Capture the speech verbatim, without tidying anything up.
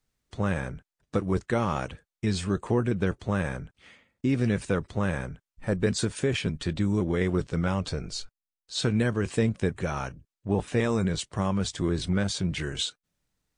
plan, but with God, is recorded their plan, even if their plan had been sufficient to do away with the mountains. So never think that God will fail in His promise to His messengers.